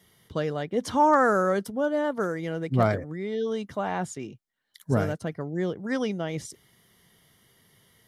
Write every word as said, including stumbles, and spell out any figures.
play like it's horror or it's whatever. You know, they kept right. it really classy. So right. that's like a really, really nice